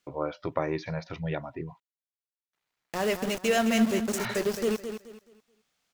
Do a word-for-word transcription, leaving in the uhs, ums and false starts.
pues tu país en esto es muy llamativo. Ah, definitivamente, entonces Perú es el